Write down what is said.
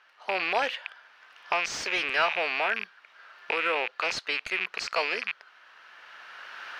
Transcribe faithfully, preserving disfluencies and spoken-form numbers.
Håmar. Han svinga håmmeren og råka spikeren på skallen.